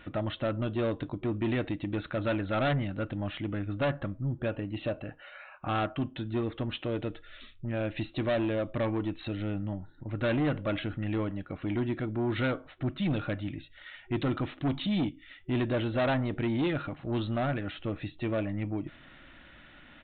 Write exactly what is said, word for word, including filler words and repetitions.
Потому что одно дело, ты купил билеты и тебе сказали заранее, да, ты можешь либо их сдать, там, ну, пятое, десятое. А тут дело в том, что этот фестиваль проводится же, ну, вдали от больших миллионников, и люди как бы уже в пути находились. И только в пути, или даже заранее приехав, узнали, что фестиваля не будет.